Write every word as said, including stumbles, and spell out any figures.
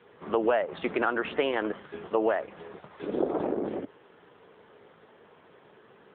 the way, so you can understand the way.